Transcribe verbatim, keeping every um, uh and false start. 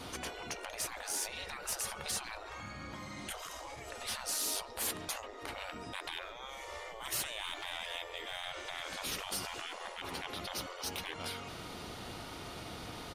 Wenn ich sage See, dann ist das wirklich so ein grünlicher Sumpf. Weißt du ja, das Schloss da gemacht hat, dass man das kennt.